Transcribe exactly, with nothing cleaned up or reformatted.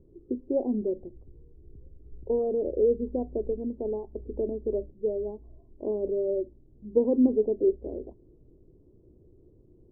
इसके अंदर तक। और जैसे आप कहते हैं कि मसाला अच्छी तरह से रच जाएगा और बहुत मज़े का टेस्ट आएगा।